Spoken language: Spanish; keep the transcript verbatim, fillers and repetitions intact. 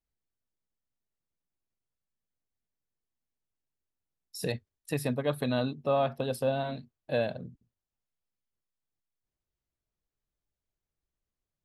Sí, sí, siento que al final todo esto ya sean, eh,